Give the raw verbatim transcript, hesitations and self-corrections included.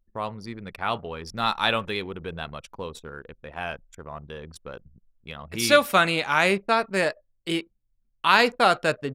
problems even the Cowboys. Not, I don't think it would have been that much closer if they had Trevon Diggs, but you know, he... it's so funny. I thought that it. I thought that the